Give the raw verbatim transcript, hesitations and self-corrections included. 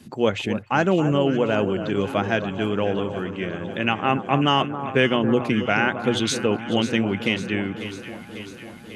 question. I don't know what I would do if I had to do it all over again. And I'm I'm not big on looking back because it's the one thing we can't do